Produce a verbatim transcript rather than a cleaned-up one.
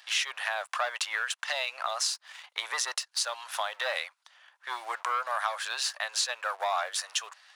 should have privateers paying us a visit some fine day, who would burn our houses and send our wives and children